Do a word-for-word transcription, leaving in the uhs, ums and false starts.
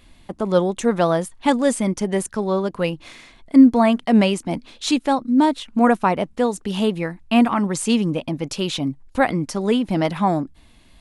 The little Travillas had listened to this colloquy in blank amazement. She felt much mortified at Phil's behavior, and on receiving the invitation, threatened to leave him at home.